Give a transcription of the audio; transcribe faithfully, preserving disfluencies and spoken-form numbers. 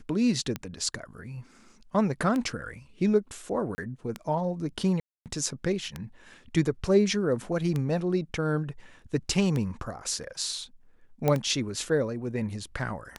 pleased at the discovery. On the contrary, he looked forward with all the keener anticipation to the pleasure of what he mentally termed the taming process, once she was fairly within his power.